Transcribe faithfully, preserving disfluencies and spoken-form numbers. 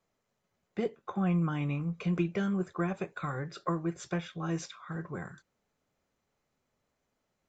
Bitcoin mining can be done with graphic cards or with specialized hardware.